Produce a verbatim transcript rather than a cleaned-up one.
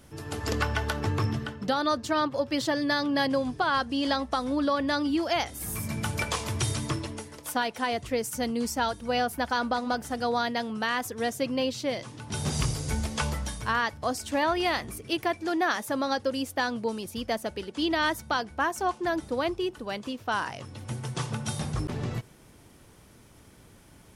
Donald Trump opisyal nang nanumpa bilang Pangulo ng U S. Psychiatrist sa New South Wales nakaambang magsagawa ng mass resignation. At Australians, ikatlo na sa mga turistang bumisita sa Pilipinas pagpasok ng twenty twenty-five.